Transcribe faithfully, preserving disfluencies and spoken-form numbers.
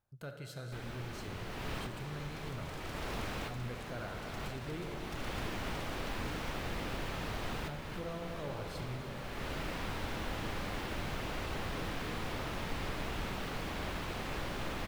दातिसाजों लोगोसे जुथुमनायनि उनाव आम्बेडकारा जिब्रै आफादफोराव गाव हारसिङै